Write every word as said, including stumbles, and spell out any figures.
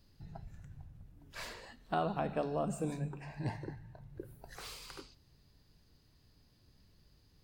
أضحك الله سنك.